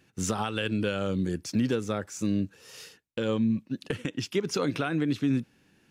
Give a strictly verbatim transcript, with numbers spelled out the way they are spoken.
Saarländer, mit Niedersachsen. Ähm, ich gebe zu, ein klein wenig bin